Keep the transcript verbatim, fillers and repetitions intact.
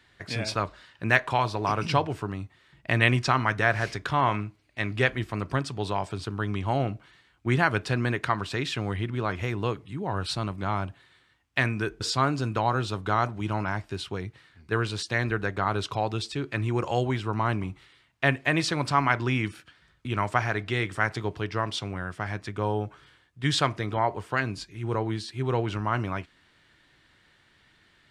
yeah. and stuff. And that caused a lot of trouble for me. And anytime my dad had to come and get me from the principal's office and bring me home, we'd have a ten-minute conversation where he'd be like, hey, look, you are a son of God. And the sons and daughters of God, we don't act this way. There is a standard that God has called us to. And he would always remind me. And any single time I'd leave, you know, if I had a gig, if I had to go play drums somewhere, if I had to go do something, go out with friends, he would always he would always remind me, like,